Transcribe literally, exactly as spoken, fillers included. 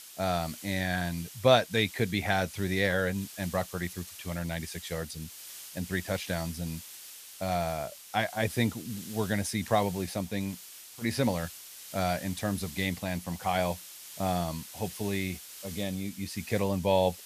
Um, and but they could be had through the air, and, and Brock Purdy threw for two hundred ninety-six yards and, and three touchdowns. And uh, I, I think we're going to see probably something pretty similar uh, in terms of game plan from Kyle. Um, hopefully, again, you, you see Kittle involved.